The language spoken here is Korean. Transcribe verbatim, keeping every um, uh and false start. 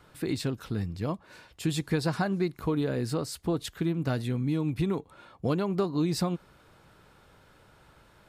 페이셜 클렌저, 주식회사 한빛코리아에서 스포츠크림 다지오 미용 비누, 원형덕 의성